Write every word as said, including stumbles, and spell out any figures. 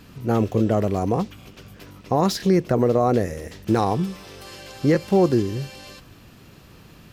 நாம் கொண்டாடலாமா? ஆஸ்திரேலிய தமிழரான நாம் எப்போது